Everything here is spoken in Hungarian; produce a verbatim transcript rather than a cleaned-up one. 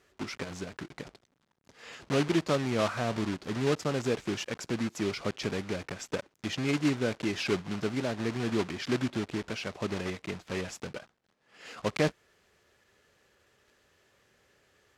puskázzák őket. Nagy-Britannia a háborút egy nyolcvanezer fős expedíciós hadsereggel kezdte, és négy évvel később, mint a világ legnagyobb és legütőképesebb haderejeként fejezte be. A